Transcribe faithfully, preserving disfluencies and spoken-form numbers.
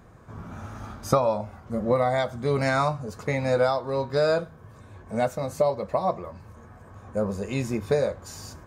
So what I have to do now is clean it out real good, and that's going to solve the problem. That was an easy fix.